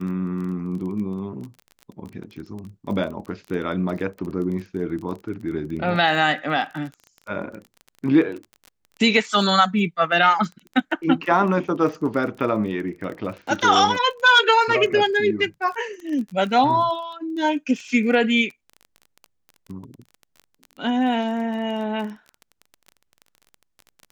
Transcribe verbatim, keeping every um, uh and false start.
Mm, no, ok, ci sono. Vabbè, no, questo era il maghetto protagonista di Harry Potter, direi di no. Vabbè, dai, vabbè. Eh, le- Sì che sono una pippa, però. In che anno è stata scoperta l'America? Madonna, Classicone. Madonna, che Però domanda mi cattivo. fa? Madonna, che figura di... Mm. Eh...